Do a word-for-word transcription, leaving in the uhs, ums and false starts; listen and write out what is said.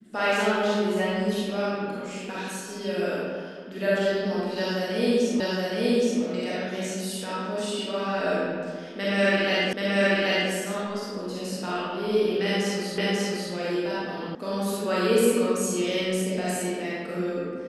Par exemple, j'ai des amis, tu vois, mmh, quand je suis partie, heu, de là où j'habite pendant plusieurs années, ils ont ils ont des cas restés super proches, tu vois? Hem, même avec la dis même avec la distance, on continue à se parler et même si on se même si on se voyait pas, quand quand on se voyait, c'est comme si rien ne s'était passé, enfin que